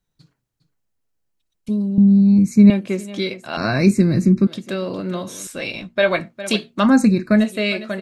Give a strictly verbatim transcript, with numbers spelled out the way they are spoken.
Sí, sino que es que, ay, se me hace un poquito, no sé. Pero bueno, sí, vamos a seguir con este, con